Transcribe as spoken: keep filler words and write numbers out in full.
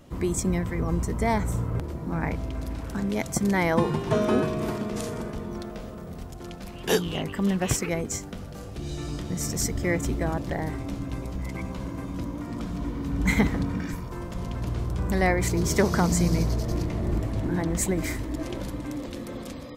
beating everyone to death. Alright, I'm yet to nail. There you go, come and investigate. Mister Security Guard there. Hilariously, you still can't see me behind this leaf.